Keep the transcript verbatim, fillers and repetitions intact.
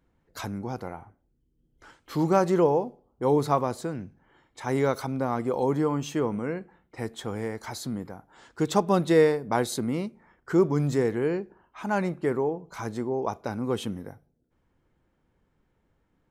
간구하더라. 두 가지로 여호사밧은 자기가 감당하기 어려운 시험을 대처해 갔습니다. 그 첫 번째 말씀이 그 문제를 하나님께로 가지고 왔다는 것입니다.